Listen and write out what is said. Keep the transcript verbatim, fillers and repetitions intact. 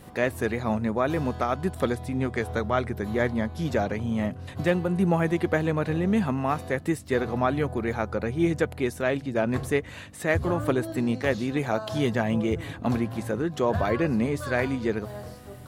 कैद से रिहा होने वाले मुतादिद फलस्तीनियों के इस्तकबाल की तैयारियां की जा रही हैं। जंगबंदी मुआहदे के पहले मरहले में हमास तैंतीस यरगमालियों को रिहा कर रही है, जबकि इसराइल की जानिब से सैकड़ों फलस्तीनी कैदी रिहा किए जाएंगे। अमरीकी सदर जो बाइडेन ने इसराइली